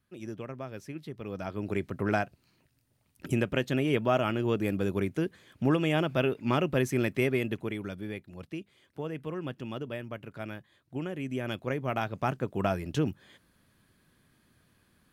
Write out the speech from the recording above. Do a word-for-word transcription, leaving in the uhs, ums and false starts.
இது தொடர்பாக சிகிச்சை பெறுவதாகவும் குறிப்பிட்டுள்ளார். இந்த பிரச்சனையை எவ்வாறு அணுகுவது என்பது குறித்து முழுமையான பரு மறுபரிசீலனை தேவை என்று கூறியுள்ள விவேக் மூர்த்தி, போதைப்பொருள் மற்றும் மது பயன்பாட்டிற்கான குண ரீதியான குறைபாடாக பார்க்கக்கூடாது என்றும்